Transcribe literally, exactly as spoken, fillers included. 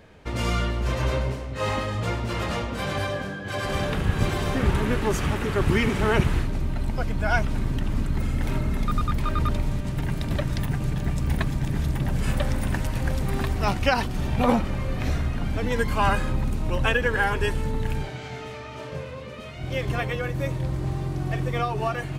Dude, my nipples, I think, are bleeding already. I'm fucking dying. Oh God. Oh. Let me in the car. We'll edit around it. Ian, can I get you anything? Anything at all? Water?